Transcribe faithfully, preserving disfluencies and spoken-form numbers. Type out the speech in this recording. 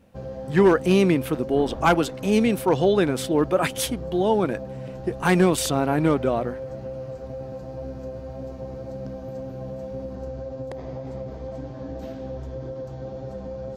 You were aiming for the bulls. I was aiming for holiness, Lord, but I keep blowing it. I know, son. I know, daughter.